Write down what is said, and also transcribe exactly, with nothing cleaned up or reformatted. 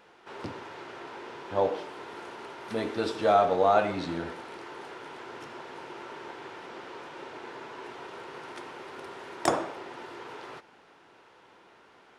Helps make this job a lot easier.